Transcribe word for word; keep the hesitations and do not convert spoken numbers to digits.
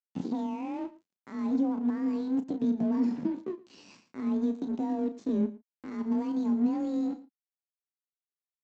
hair, uh, your mind to be blown, uh, you can go to uh, Millennial Millie.